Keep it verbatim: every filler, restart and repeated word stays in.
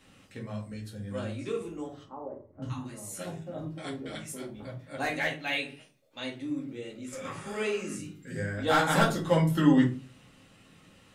Came out May twenty-ninth. Right, you don't even know how I how I see you. Like I like my dude, man. It's crazy. Yeah, I had to come through with